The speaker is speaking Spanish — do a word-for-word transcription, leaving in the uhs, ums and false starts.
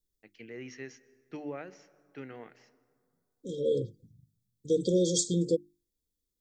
¿A quién le dices tú vas, tú no vas? Eh, dentro de esos cinco,